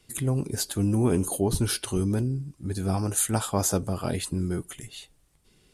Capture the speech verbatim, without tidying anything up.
Die Entwicklung ist wohl nur in großen Strömen mit warmen Flachwasserbereichen möglich.